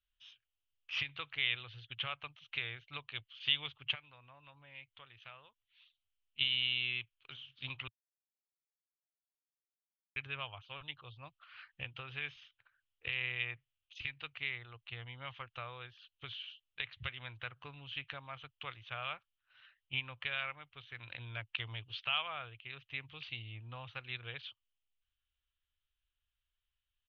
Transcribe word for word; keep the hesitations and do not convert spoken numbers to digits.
siento que los escuchaba tantos que es lo que sigo escuchando, ¿no? No me he actualizado y pues incluso de babasónicos, ¿no? Entonces, eh, siento que lo que a mí me ha faltado es pues experimentar con música más actualizada y no quedarme pues en, en la que me gustaba de aquellos tiempos y no salir de eso.